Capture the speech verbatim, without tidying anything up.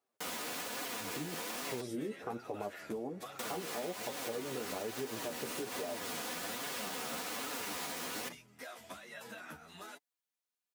Die Fourier-Transformation kann auch auf folgende Weise interpretiert werden.